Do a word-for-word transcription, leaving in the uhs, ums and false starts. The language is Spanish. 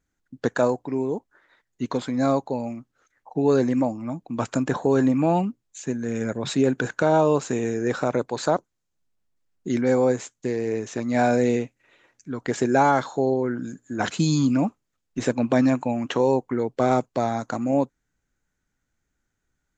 pescado crudo y cocinado con jugo de limón, ¿no? Con bastante jugo de limón, se le rocía el pescado, se deja reposar y luego este, se añade lo que es el ajo, el el ají, ¿no? Y se acompaña con choclo, papa, camote